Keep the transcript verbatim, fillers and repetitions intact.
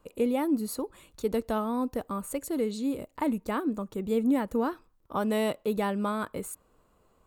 Éliane Dussault, qui est doctorante en sexologie à l'U Q A M. Donc, bienvenue à toi. On a également